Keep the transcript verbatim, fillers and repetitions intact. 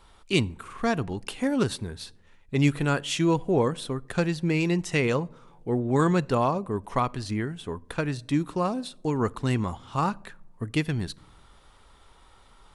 Incredible carelessness! And you cannot shoe a horse, or cut his mane and tail, or worm a dog, or crop his ears, or cut his dew claws, or reclaim a hawk, or give him his